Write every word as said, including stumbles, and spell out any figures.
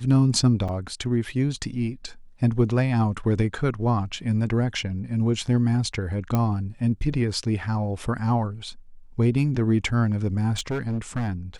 I've known some dogs to refuse to eat, and would lay out where they could watch in the direction in which their master had gone and piteously howl for hours, waiting the return of the master and friend.